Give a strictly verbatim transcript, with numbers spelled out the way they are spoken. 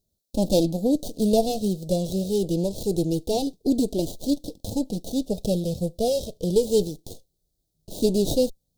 Quand elles broutent, il leur arrive d'ingérer des morceaux de métal ou de plastique trop petits pour qu'elles les repèrent et les évitent. Ces déchets